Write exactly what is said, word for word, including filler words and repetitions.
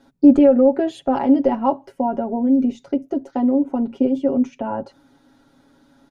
Ideologisch war eine der Hauptforderungen die strikte Trennung von Kirche und Staat.